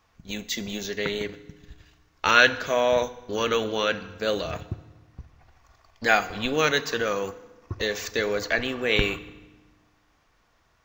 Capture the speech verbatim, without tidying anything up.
YouTube username OnCall one oh one Villa. Now, you wanted to know if there was any way